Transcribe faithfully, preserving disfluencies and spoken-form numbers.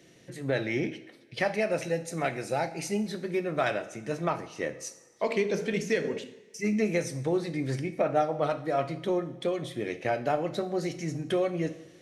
Jetzt überlegt, ich hatte ja das letzte Mal gesagt, ich singe zu Beginn ein Weihnachtslied. Das mache ich jetzt. Okay, das finde ich sehr gut. Ich singe jetzt ein positives Lied, weil darüber hatten wir auch die Ton Tonschwierigkeiten. Dazu muss ich diesen Ton jetzt